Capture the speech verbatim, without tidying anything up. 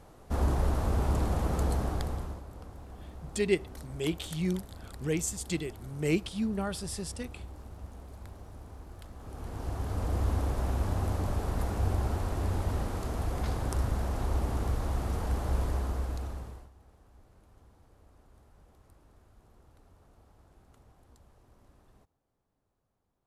Did it make you racist? Did it make you narcissistic?